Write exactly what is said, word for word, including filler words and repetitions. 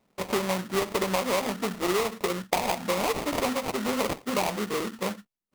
Porque no dia que ele morreu, a gente viu que ele estava bem assim, quando conseguiu respirar direito.